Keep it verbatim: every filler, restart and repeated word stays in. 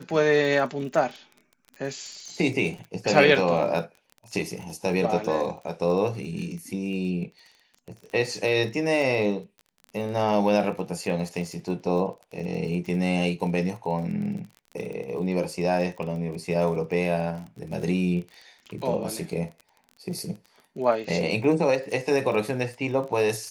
puede apuntar. Es, Sí, sí, está es abierto abierto. a, sí, sí, está abierto a Vale. todo, a todos y sí, es, eh, tiene una buena reputación este instituto eh, y tiene ahí convenios con eh, universidades, con la Universidad Europea de Madrid y Oh, todo, así vale. que sí, sí. Guay, Eh, sí. incluso es- este de corrección de estilo puedes